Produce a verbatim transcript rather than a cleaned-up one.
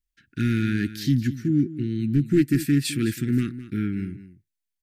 euh, qui du coup ont beaucoup été faits sur les formats euh,